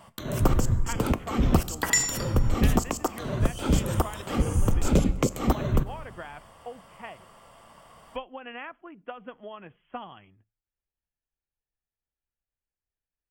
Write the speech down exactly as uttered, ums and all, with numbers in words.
Okay. But when an athlete doesn't want to sign,